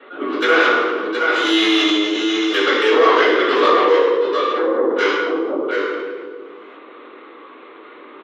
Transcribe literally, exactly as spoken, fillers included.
w grę, w grę i, i mnie tak nie łapie, jak to dodatkowo.